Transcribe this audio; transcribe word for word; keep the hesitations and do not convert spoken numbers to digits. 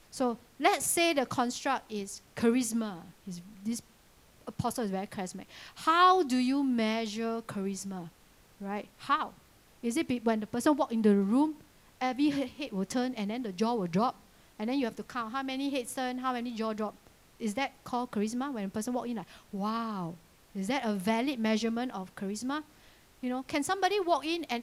So let's say the construct is charisma. He's, this apostle is very charismatic. How do you measure charisma, right? How? Is it be when the person walks in the room, every head will turn and then the jaw will drop, and then you have to count how many heads turn, how many jaw drop? Is that called charisma? When a person walks in like, wow, is that a valid measurement of charisma? You know, can somebody walk in and